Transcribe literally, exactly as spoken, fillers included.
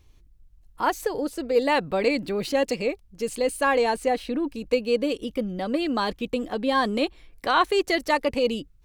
अस उस बेल्लै बड़े जोशै च हे जिसलै साढ़े आसेआ शुरू कीते गेदे इक नमें मार्केटिंग अभियान ने काफी चर्चा कठेरी।